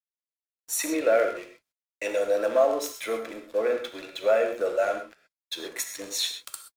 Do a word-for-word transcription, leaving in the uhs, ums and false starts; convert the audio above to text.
Similarly, an anomalous drop in current will drive the lamp to extinction.